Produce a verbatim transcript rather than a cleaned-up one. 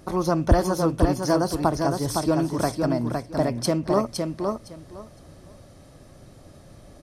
les empreses autoritzades perquè els gestionen correctament. Per exemple,